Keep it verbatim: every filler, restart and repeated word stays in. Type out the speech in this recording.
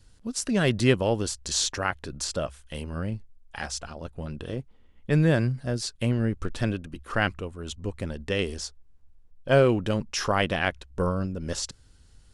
"What's the idea of all this distracted stuff, Amory?" asked Alec one day. And then, as Amory pretended to be cramped over his book in a daze, "Oh, don't try to act Burn the Mystic.